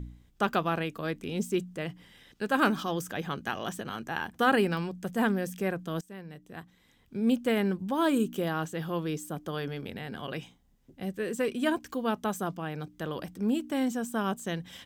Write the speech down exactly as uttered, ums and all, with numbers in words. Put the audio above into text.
takavarikoitiin sitten. No tämä on hauska ihan tällaisenaan tämä tarina, mutta tämä myös kertoo sen, että miten vaikeaa se hovissa toimiminen oli. Että se jatkuva tasapainottelu, että miten sä saat sen